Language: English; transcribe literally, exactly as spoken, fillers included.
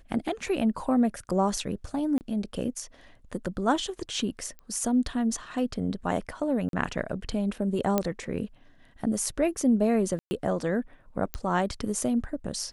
An entry in Cormac's glossary plainly indicates that the blush of the cheeks was sometimes heightened by a colouring matter obtained from the elder tree, and the sprigs and berries of the elder were applied to the same purpose.